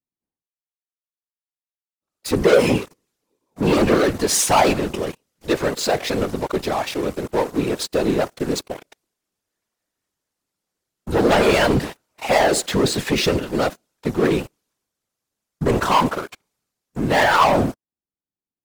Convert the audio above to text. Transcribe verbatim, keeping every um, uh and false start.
Today, we enter a decidedly different section of the book of Joshua than what we have studied up to this point. The land has, to a sufficient enough degree, been conquered. Now,